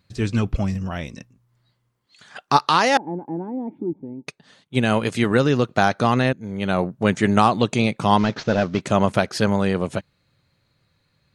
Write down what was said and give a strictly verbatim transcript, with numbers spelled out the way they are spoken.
there's no point in writing it. I, I and, and I actually think, you know, if you really look back on it, and you know, when if you're not looking at comics that have become a facsimile of a